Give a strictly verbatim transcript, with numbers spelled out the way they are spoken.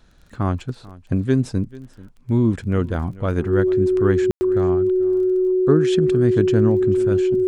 conscious, and Vincent, moved no doubt by the direct inspiration of God, urged him to make a general confession.